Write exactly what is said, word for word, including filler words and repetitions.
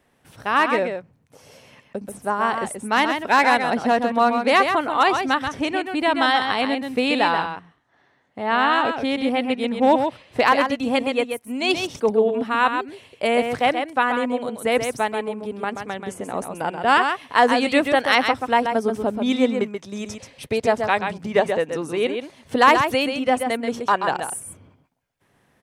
Frage. Und, und zwar ist meine Frage, Frage an euch heute Morgen, Morgen, wer von euch macht hin und wieder mal einen, einen Fehler? Ja, ja okay, okay, die, die Hände, Hände gehen hoch. hoch. Für alle, die die Hände jetzt, jetzt nicht gehoben haben, äh, Fremdwahrnehmung und Selbstwahrnehmung gehen manchmal ein bisschen auseinander. Also, also ihr dürft dann einfach vielleicht mal so ein Familienmitglied später fragen, wie die das denn so sehen. Vielleicht sehen die das nämlich anders.